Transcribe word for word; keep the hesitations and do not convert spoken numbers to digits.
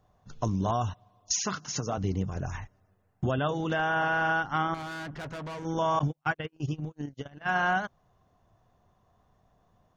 अल्लाह सख्त सजा देने वाला है। वलौला अन कतबल्लाहु अलैहिमुल जला,